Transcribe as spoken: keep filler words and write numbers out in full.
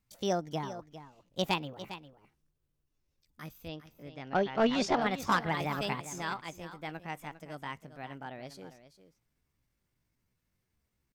field go, if anywhere? If anywhere. I think the Democrats... Or, or you just don't want to talk about the Democrats? Think, no, I think the Democrats have to go back to bread and butter issues.